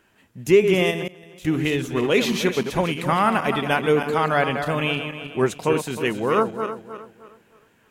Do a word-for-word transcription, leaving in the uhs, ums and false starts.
dig in to his relationship with Tony Khan. I did not know Conrad and Tony were as close as they were.